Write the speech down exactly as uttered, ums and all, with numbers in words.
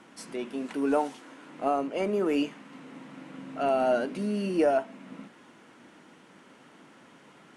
It's taking too long. Um, anyway, uh, the uh,